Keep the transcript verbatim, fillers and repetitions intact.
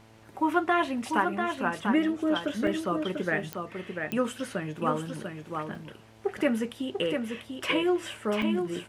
Com a vantagem de estarem ilustrados, mesmo com ilustrações só para tiver, ilustrações do Alan Moore. O que temos aqui é Tales from the